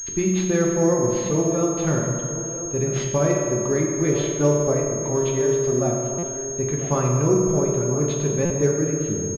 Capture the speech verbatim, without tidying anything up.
Speech therefore was so well turned that in spite of the great wish felt by the courtiers to laugh, they could find no point on which to vent their ridicule.